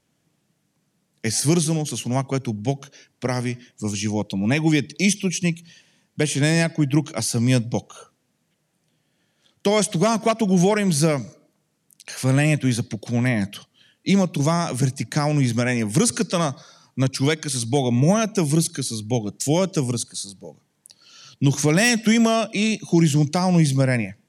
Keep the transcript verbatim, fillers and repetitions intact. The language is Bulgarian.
е свързано с това, което Бог прави в живота му. Неговият източник беше не някой друг, а самият Бог. Тоест, тогава, когато говорим за хвалението и за поклонението, има това вертикално измерение. Връзката на, на човека с Бога, моята връзка с Бога, твоята връзка с Бога. Но хвалението има и хоризонтално измерение.